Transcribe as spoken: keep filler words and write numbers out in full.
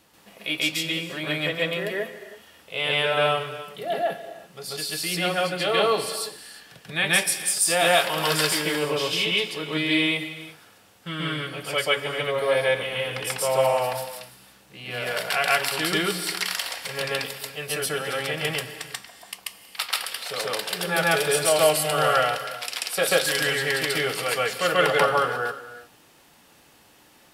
H D ring opinion here. And um, yeah, let's, let's just see how this goes. Next, Next step on this here little sheet would be, hmm, looks like, like I'm going to go ahead and install the uh, actual tubes and then insert, insert the ring opinion. So I'm going to have to install some more uh, set, set screws here too. It looks like quite a bit of hardware.